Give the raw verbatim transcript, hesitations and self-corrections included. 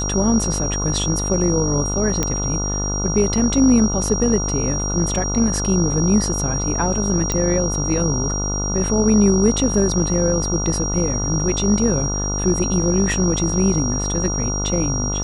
to answer such questions fully or authoritatively would be attempting the impossibility of constructing a scheme of a new society out of the materials of the old, before we knew which of those materials would disappear and which endure through the evolution which is leading us to the great change.